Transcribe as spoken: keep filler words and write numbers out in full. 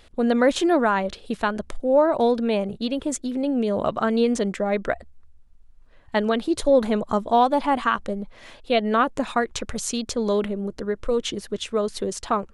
When the merchant arrived, he found the poor old man eating his evening meal of onions and dry bread. And when he told him of all that had happened, he had not the heart to proceed to load him with the reproaches which rose to his tongue.